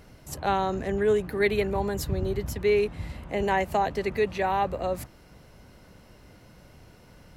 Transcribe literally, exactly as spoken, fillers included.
um, and really gritty in moments when we needed to be, and I thought did a good job of